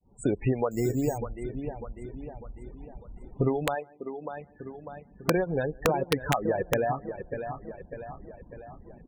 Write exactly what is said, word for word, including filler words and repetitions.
สื่อพิมพ์วันนี้หรือยังรู้ไหมรู้ไหมรู้ไหมเรื่องนั้นกลายเป็นข่าวใหญ่ไปแล้วใหญ่ไปแล้วใหญ่ไปแล้วใหญ่ไปแล้ว